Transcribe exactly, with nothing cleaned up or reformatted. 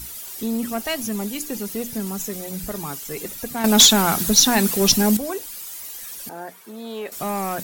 И не хватает взаимодействия со средствами массовой информации. Это такая наша большая эн ка о-шная боль. И